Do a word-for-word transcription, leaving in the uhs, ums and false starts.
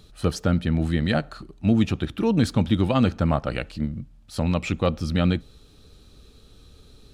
we wstępie mówiłem, jak mówić o tych trudnych, skomplikowanych tematach, jakim są na przykład zmiany